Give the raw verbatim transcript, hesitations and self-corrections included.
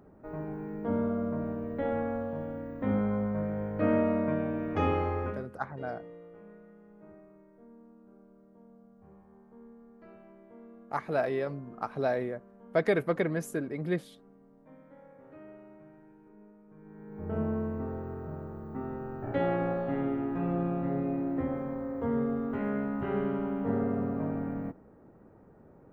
كانت احلى احلى ايام، احلى ايام. فاكر فاكر مس الانجليش.